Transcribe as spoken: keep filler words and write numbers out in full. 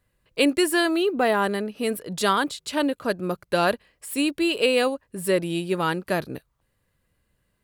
انتظامی بیانن ہنٛز جانٛچ چھنہٕ خۄد مۄختار سی پی اے یَو ذٔریعہٕ یِوان کرنہٕ۔